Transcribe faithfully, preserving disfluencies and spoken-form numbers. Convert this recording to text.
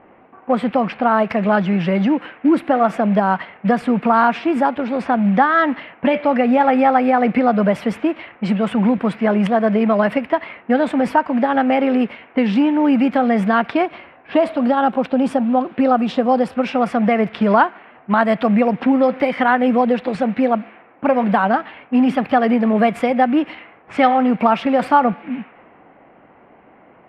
Poslije tog štrajka glađu i žeđu uspjela sam da, da se uplaši zato što sam dan pre toga jela, jela, jela i pila do besvesti. Mislim, to su gluposti, ali izgleda da je imalo efekta. I onda su me svakog dana merili težinu i vitalne znake. Šestog dana, pošto nisam pila više vode, smršala sam devet kila. Mada je to bilo puno te hrane i vode što sam pila prvog dana i nisam htjela da idem u ve ce da bi se oni uplašili. A stvarno,